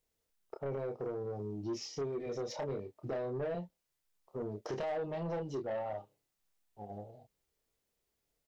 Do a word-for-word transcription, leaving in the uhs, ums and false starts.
그래, 그러면 니스에서 삼 일. 그 다음에, 그럼 그 다음 행선지가, 어,